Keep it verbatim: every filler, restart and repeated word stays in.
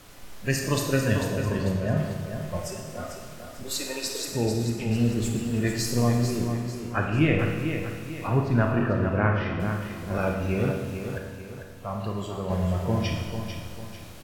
bezprostredného povolenia pacienta musí ministerstvo pomôcť dostupný registrovaný liek. Ak je, a hoci napríklad na bráži, ale ak je, tam to rozhodovanie má končiť.